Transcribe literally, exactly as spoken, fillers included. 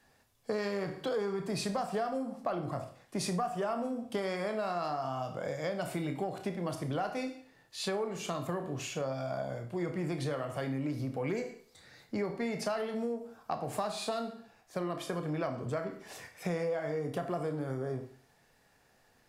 Ε, το, ε, τη συμπάθειά μου, πάλι μου χάθηκε, τη συμπάθειά μου και ένα, ένα φιλικό χτύπημα στην πλάτη σε όλους τους ανθρώπους ε, που οι οποίοι δεν ξέρω αν θα είναι λίγοι ή πολλοί, οι οποίοι, Τσάρλι μου, αποφάσισαν, θέλω να πιστεύω ότι μιλάω με τον Τσάρλι, ε, ε, και απλά δεν... Ε,